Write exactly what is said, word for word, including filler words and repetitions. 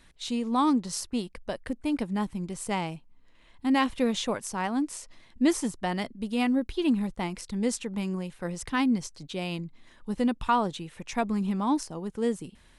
She longed to speak, but could think of nothing to say. And after a short silence, Missus Bennet began repeating her thanks to Mister Bingley for his kindness to Jane, with an apology for troubling him also with Lizzie.